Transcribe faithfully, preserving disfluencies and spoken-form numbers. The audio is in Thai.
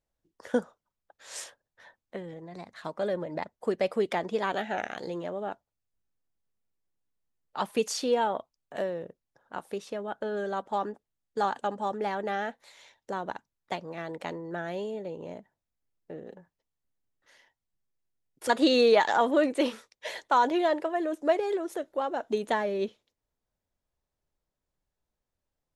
เออ นั่นแหละ เขาก็เลยเหมือนแบบคุยไปคุยกันที่ร้านอาหาร ไรเงี้ย ว่าแบบ official เออ official ว่า เออ เราพร้อม เรา เราพร้อมแล้วนะ เราแบบแต่งงานกันไหม อะไรเงี้ย เออ สักทีอะ เอาพูดจริง ๆ ตอนที่นั้นก็ไม่รู้ ไม่ได้รู้สึกว่าแบบดีใจ